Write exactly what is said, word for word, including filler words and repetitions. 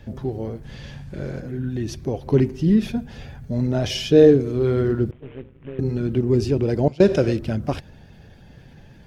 Pour euh, les sports collectifs, on achève euh, le projet de loisirs de la Grangette avec un parc